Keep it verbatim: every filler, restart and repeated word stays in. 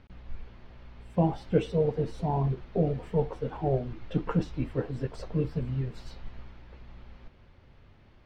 Foster sold his song "Old Folks at Home" to Christy for his exclusive use.